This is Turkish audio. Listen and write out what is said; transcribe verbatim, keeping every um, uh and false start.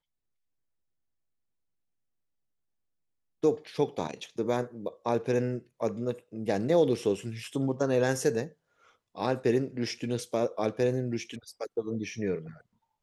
Yok, çok daha iyi çıktı. Ben Alperen'in adına, yani ne olursa olsun Houston buradan elense de Alper'in rüştünü ispat, Alperen'in rüştünü ispatladığını düşünüyorum yani.